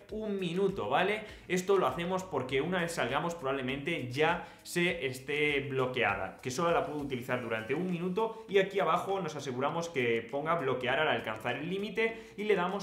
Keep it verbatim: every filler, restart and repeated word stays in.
un minuto, ¿vale? Esto lo hacemos porque una vez salgamos probablemente ya se esté bloqueada, que solo la puedo utilizar durante un minuto, y aquí abajo nos aseguramos que ponga bloquear al alcanzar el límite y le damos